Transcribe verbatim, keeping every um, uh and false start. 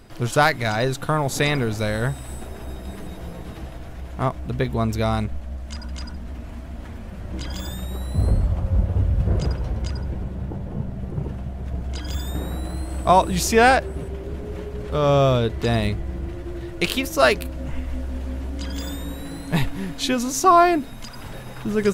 There's that guy. There's Colonel Sanders there. Oh, the big one's gone. Oh, you see that? Oh, dang. It keeps like... She has a sign. There's like a